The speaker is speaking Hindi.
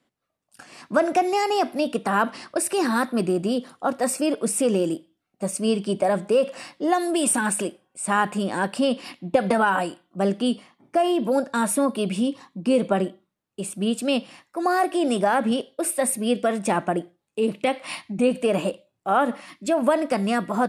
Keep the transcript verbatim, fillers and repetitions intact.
वनकन्या ने अपनी किताब उसके हाथ में दे दी और तस्वीर उससे ले ली। तस्वीर की तरफ देख लंबी सांस ली, साथ ही आंखें डबडबा आई, बल्कि कई बूंद आंसुओं की भी गिर पड़ी। इस बीच में कुमार की निगाह भी उस तस्वीर पर जा पड़ी। एकटक देखते रहे और जब वन कन्या बहुत